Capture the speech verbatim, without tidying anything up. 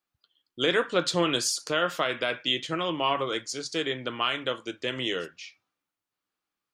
Later Platonists clarified that the eternal model existed in the mind of the demiurge.